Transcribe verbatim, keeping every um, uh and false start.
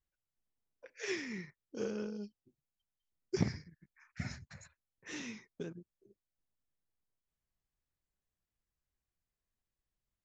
Ah, dale.